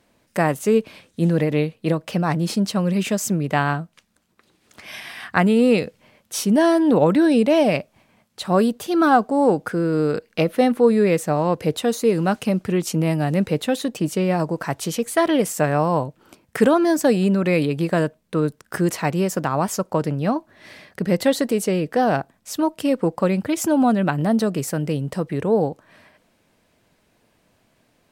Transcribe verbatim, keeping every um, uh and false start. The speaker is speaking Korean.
까지 이 노래를 이렇게 많이 신청을 해주셨습니다. 아니, 지난 월요일에 저희 팀하고 그 에프엠포유에서 배철수의 음악 캠프를 진행하는 배철수 디제이하고 같이 식사를 했어요. 그러면서 이 노래 얘기가 또 그 자리에서 나왔었거든요. 그 배철수 디제이가 스모키의 보컬인 크리스 노먼을 만난 적이 있었는데 인터뷰로